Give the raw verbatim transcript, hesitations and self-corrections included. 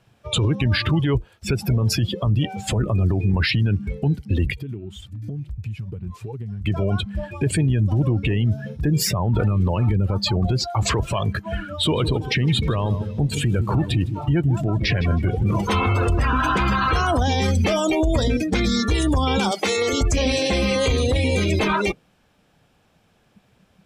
Zurück im Studio setzte man sich an die vollanalogen Maschinen und legte los. Und wie schon bei den Vorgängern gewohnt, definieren Voodoo Game den Sound einer neuen Generation des Afrofunk, so als ob James Brown und Fela Kuti irgendwo jammen würden.